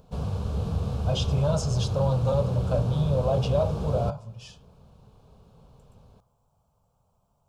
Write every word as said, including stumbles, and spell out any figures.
As crianças estão andando no caminho ladeado por árvores.